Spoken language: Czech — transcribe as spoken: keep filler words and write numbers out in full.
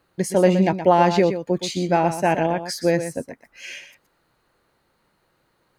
kdy se leží na pláži, odpočívá se a relaxuje se. Tak